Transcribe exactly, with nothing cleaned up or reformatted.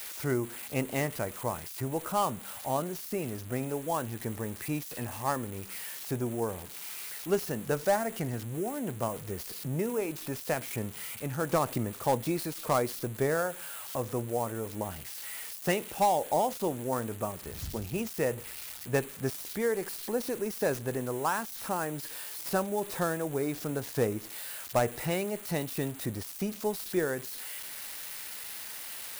through an Antichrist who will come on the scene as being the one who can bring peace and harmony to the world. Listen, the Vatican has warned about this New Age deception in her document called Jesus Christ, the Bearer of the Water of Life. Saint Paul also warned about this when he said that the Spirit explicitly says that in the last times some will turn away from the faith by paying attention to deceitful spirits